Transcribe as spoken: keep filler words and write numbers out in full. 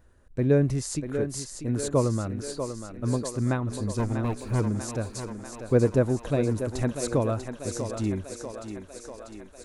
They learned his secrets in the Scholarmans, amongst the mountains over Mount Hermannstadt, where the devil claims the tenth scholar as his due.